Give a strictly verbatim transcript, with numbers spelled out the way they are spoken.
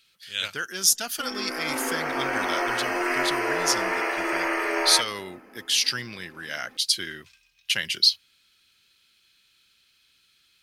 Yeah. There is definitely a thing under that. There's a there's a reason that people so extremely react to changes.